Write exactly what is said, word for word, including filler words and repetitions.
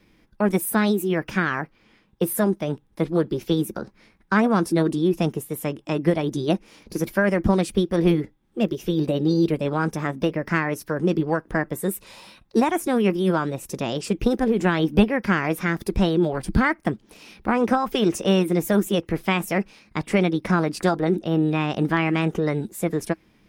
or the size of your car is something that would be feasible. I want to know, do you think is this a, a good idea? Does it further punish people who maybe feel they need or they want to have bigger cars for maybe work purposes? Let us know your view on this today. Should people who drive bigger cars have to pay more to park them? Brian Caulfield is an associate professor at Trinity College Dublin in uh, environmental and civil structure.